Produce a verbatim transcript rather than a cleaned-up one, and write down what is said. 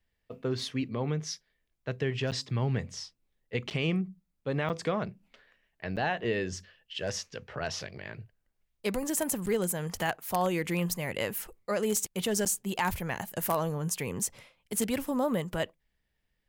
those sweet moments, that they're just moments. It came, but now it's gone. And that is just depressing, man. It brings a sense of realism to that follow your dreams narrative, or at least it shows us the aftermath of following one's dreams. It's a beautiful moment, but